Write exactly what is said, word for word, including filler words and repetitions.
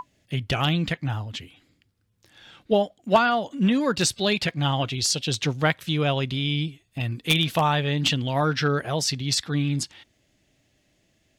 A dying technology. Well, while newer display technologies such as DirectView L E D and eighty-five inch and larger L C D screens